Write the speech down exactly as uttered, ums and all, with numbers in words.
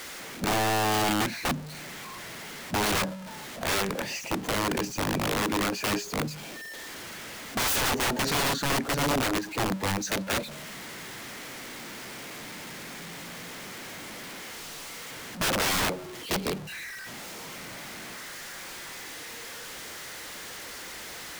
Mira, es que todo esto no debería ser esto. Los elefantes son los únicos animales que no pueden saltar.